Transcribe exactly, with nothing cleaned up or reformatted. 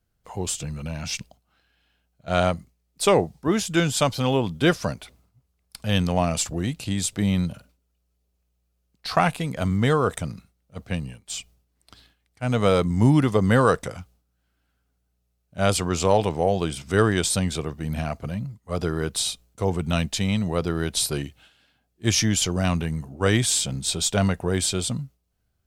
hosting the National. Uh, so Bruce is doing something a little different in the last week. He's been tracking American opinions, kind of a mood of America as a result of all these various things that have been happening, whether it's COVID nineteen, whether it's the issues surrounding race and systemic racism,